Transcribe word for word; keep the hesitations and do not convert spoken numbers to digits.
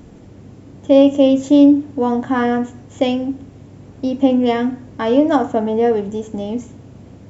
Tay Kay Chin Wong Kan Seng Ee Peng Liang are you not familiar with these names